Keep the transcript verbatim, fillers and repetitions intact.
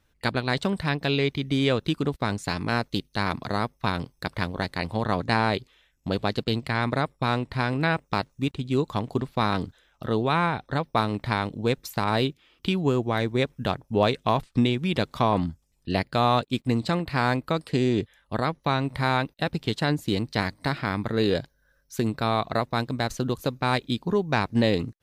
กับหลากหลายช่องทางกันเลยทีเดียวที่คุณผู้ฟังสามารถติดตามรับฟังกับทางรายการของเราได้ไม่ว่าจะเป็นการรับฟังทางหน้าปัดวิทยุของคุณผู้ฟังหรือว่ารับฟังทางเว็บไซต์ที่ ดับเบิลยู ดับเบิลยู ดับเบิลยู ดอท วอยซ์ ออฟ เนวี่ ดอท คอม และก็อีกหนึ่งช่องทางก็คือรับฟังทางแอปพลิเคชันเสียงจากทหารเรือซึ่งก็รับฟังกันแบบสะดวกสบายอีกรูปแบบหนึ่ง